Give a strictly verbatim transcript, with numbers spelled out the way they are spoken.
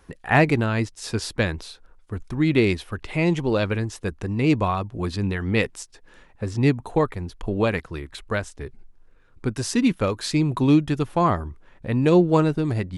agonized suspense for three days for tangible evidence that the nabob was in their midst, as Nib Corkins poetically expressed it. But the city folks seemed glued to the farm, and no one of them had